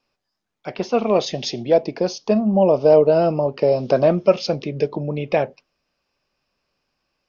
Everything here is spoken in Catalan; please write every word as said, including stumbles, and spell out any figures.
Aquestes relacions simbiòtiques tenen molt a veure amb el que entenem per sentit de comunitat.